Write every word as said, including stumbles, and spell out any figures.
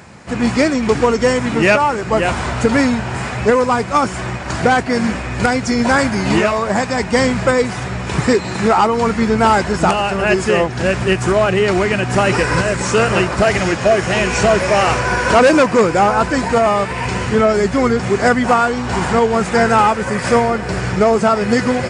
The beginning before the game even yep. started, but yep. to me, they were like us back in nineteen ninety. You yep. know, had that game face. You know, I don't want to be denied this no, opportunity. That's so. it. It's right here. We're going to take it, and they've certainly taken it with both hands so far. Now they look good. I, I think uh, you know they're doing it with everybody. There's no one standing out. Obviously, Sean knows how to nickel.